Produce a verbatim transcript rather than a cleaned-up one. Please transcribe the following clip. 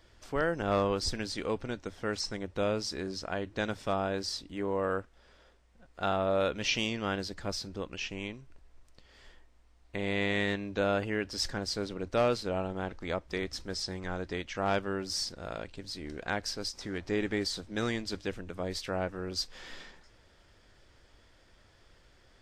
Software. Now, as soon as you open it, the first thing it does is identifies your uh, machine. Mine is a custom-built machine. And uh, here it just kind of says what it does. It automatically updates missing out-of-date drivers, uh, gives you access to a database of millions of different device drivers.